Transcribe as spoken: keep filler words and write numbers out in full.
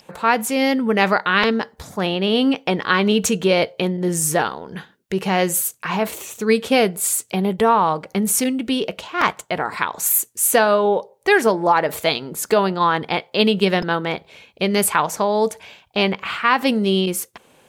AirPods in whenever I'm planning and I need to get in the zone because I have three kids and a dog and soon to be a cat at our house. So there's a lot of things going on at any given moment in this household, and having these